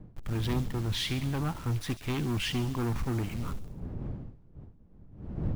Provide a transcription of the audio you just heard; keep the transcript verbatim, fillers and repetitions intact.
presente una sillaba anziché un singolo fonema.